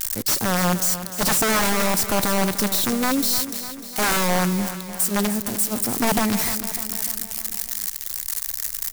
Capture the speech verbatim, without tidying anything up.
and I just know I want to go down the digital route. Um, so yeah, that's what got me here.